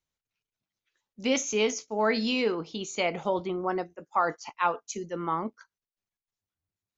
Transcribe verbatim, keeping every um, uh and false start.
"This is for you," he said, holding one of the parts out to the monk.